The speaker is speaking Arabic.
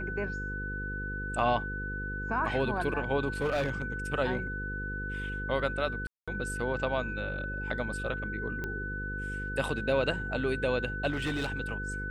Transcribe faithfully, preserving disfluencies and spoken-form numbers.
ضرس. اه صح هو دكتور ولا؟ هو دكتور ايوه دكتور ايوب. ايوه هو كان طلع دكتور بس هو طبعا آه، حاجه مسخره. كان بيقول له تاخد الدواء ده، قال له ايه الدواء ده؟ قال له جيلي لحمه راس.